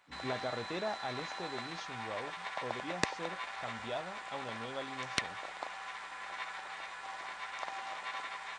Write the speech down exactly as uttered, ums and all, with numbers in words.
La carretera al este de Mission Road podría ser cambiada a una nueva alineación.